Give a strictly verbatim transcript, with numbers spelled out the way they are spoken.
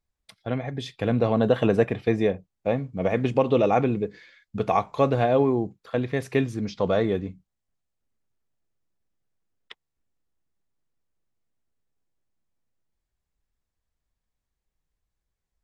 فانا ما بحبش الكلام ده، وانا داخل اذاكر فيزياء فاهم؟ ما بحبش برضو الالعاب اللي ب- بتعقدها قوي وبتخلي فيها سكيلز مش طبيعيه دي.